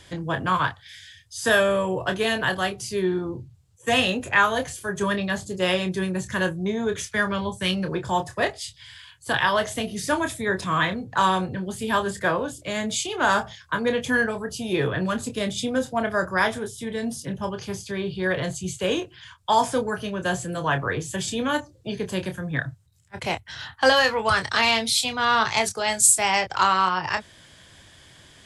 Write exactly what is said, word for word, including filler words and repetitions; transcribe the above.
and whatnot. So again, I'd like to thank Alex for joining us today and doing this kind of new experimental thing that we call Twitch. So Alex, thank you so much for your time, um, and we'll see how this goes. And Shima, I'm going to turn it over to you. And once again, Shima is one of our graduate students in public history here at N C State, also working with us in the library. So Shima, you can take it from here. Okay. Hello, everyone. I am Shima. As Gwen said, uh, I'm